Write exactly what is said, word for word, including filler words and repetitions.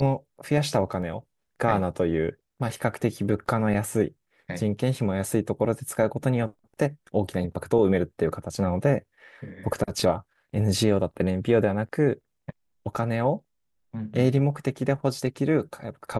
も増やしたお金をガーナという、まあ、比較的物価の安い、はい、人件費も安いところで使うことによって大きなインパクトを埋めるっていう形なので、僕たちは エヌジーオー だったり エヌピーオー ではなく、お金を営利目的で保持できる株